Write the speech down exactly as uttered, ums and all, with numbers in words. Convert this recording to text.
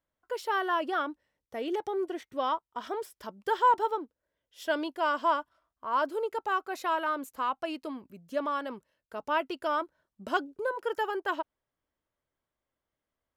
पाकशालायां तैलपं दृष्ट्वा अहं स्तब्धः अभवम्। श्रमिकाः आधुनिकपाकशालां स्थापयितुं विद्यमानं कपाटिकां भग्नं कृतवन्तः।